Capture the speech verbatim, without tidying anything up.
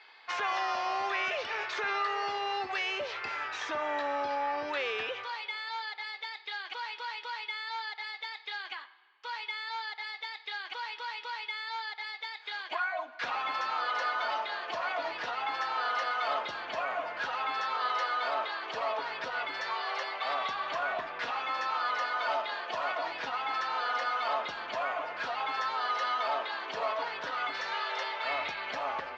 Zoe, Zoe, Zoe. Foi na hora da troca, foi, foi, foi na hora da troca, foi na hora da troca, foi, foi, foi na hora da troca. World Cup, World Cup, World Cup, World Cup, World Cup, World Cup, World Cup, World Cup.